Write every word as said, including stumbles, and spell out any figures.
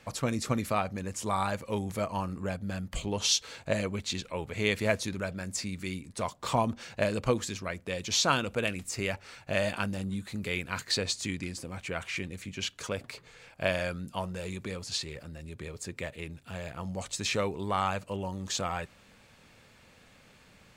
twenty, twenty-five minutes live over on Redmen Plus, uh, which is over here. If you head to the redmen t v dot com, uh, the post is right there. Just sign up at any tier, uh, and then you can gain access to the instant match reaction. If you just click um, on there, you'll be able to see it, and then you'll be able to get in uh, and watch the show live alongside.